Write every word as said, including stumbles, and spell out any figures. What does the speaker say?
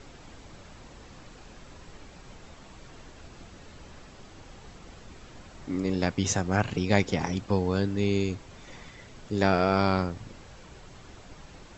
La pizza más rica que hay, po, weón, de la...